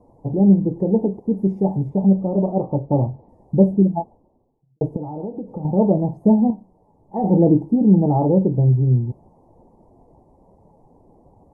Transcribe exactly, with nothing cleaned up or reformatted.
هتلاقيها مش بتكلفك كتير في الشحن، الشحن الكهرباء ارخص طبعا، بس الع... بس العربيات الكهرباء نفسها اغلى بكتير من العربيات البنزين.